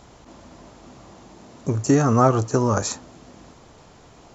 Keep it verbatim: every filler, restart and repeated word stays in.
где она родилась